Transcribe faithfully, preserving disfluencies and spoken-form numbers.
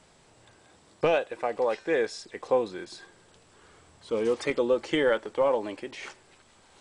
But if I go like this, it closes. So you'll take a look here at the throttle linkage.